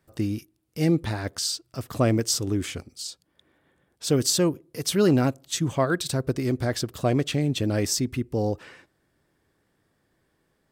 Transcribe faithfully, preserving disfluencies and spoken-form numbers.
the impacts of climate solutions. So it's so it's really not too hard to talk about the impacts of climate change, and I see people